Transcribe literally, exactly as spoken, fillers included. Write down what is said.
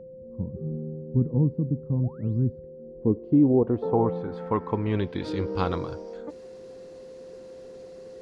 cost, but also becomes a risk for key water sources for communities in Panama.